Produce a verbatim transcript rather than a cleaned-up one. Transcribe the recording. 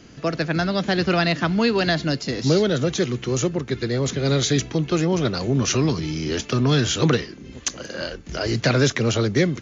Deporte. Fernando González Urbaneja, muy buenas noches. Muy buenas noches, luctuoso porque teníamos que ganar seis puntos y hemos ganado uno solo, y esto no es, hombre, eh, hay tardes que no salen bien.